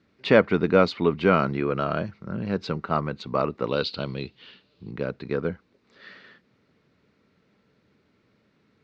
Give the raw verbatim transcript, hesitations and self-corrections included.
chapter of the Gospel of John, you and I. I had some comments about it the last time we got together.